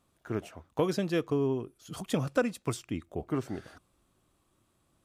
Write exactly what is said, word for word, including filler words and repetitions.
그렇죠. 거기서 이제 그 속칭 헛다리 짚을 수도 있고. 그렇습니다.